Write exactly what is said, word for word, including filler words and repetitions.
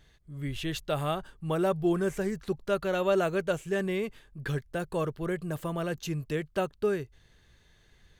विशेषतः मला बोनसही चुकता करावा लागत असल्याने घटता कॉर्पोरेट नफा मला चिंतेत टाकतोय.